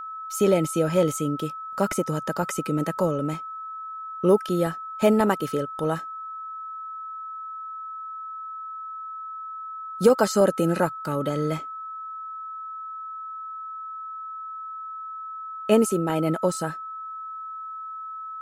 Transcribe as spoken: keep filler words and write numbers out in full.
Silensio Helsinki, kaksituhattakaksikymmentäkolme. Lukija Henna Mäki-Filppula. Joka sortin rakkaudelle. Ensimmäinen osa.